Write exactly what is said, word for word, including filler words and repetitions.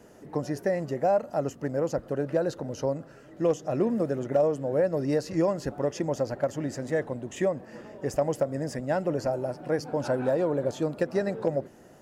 Consiste en llegar a los primeros actores viales, como son los alumnos de los grados noveno, diez y once, próximos a sacar su licencia de conducción. Estamos también enseñándoles a la responsabilidad y obligación que tienen como